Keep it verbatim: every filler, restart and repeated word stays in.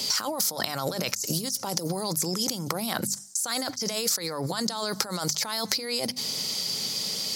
powerful analytics used by the world's leading brands. Sign up today for your one dollar per month trial period